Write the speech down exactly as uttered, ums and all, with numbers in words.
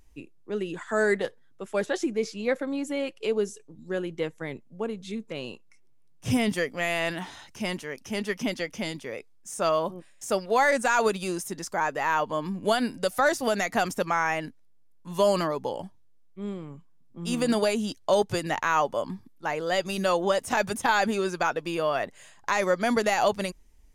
really heard before, especially this year for music. It was really different. What did you think? Kendrick, man. Kendrick, Kendrick, Kendrick, Kendrick. So mm. some words I would use to describe the album. One, the first one that comes to mind, vulnerable. Mm. Mm-hmm. Even the way he opened the album, like, let me know what type of time he was about to be on. I remember that opening